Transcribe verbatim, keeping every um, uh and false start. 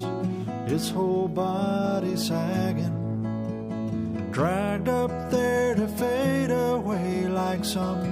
its whole body sagging, dragged up there to fade away like some